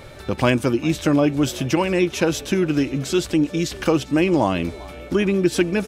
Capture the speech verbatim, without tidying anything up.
The plan for the eastern leg was to join H S two to the existing East Coast Main Line, leading to significant